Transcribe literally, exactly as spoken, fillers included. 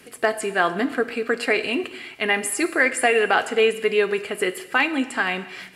It's Betsy Veldman for Paper Tray Ink, and I'm super excited about today's video because it's finally time